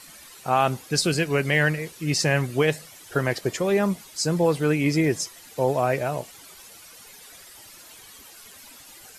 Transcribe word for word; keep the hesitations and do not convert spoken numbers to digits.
Um, this was it with Mayor and Eason with Permex Petroleum. Symbol is really easy. It's O I L.